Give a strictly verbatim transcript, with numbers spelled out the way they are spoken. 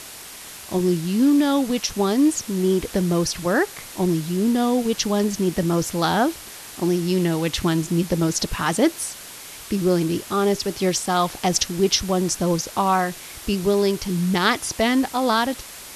Only you know which ones need the most work. Only you know which ones need the most love. Only you know which ones need the most deposits. Be willing to be honest with yourself as to which ones those are. Be willing to not spend a lot of